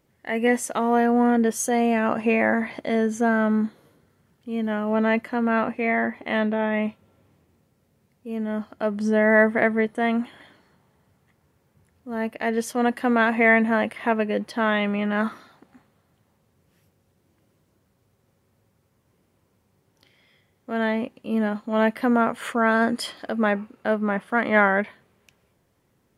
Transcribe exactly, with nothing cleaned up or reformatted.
I guess all I wanted to say out here is, um, you know, when I come out here and I, you know, observe everything, like, I just want to come out here and, like, have a good time, you know. When I, you know, when I come out front of my, of my front yard,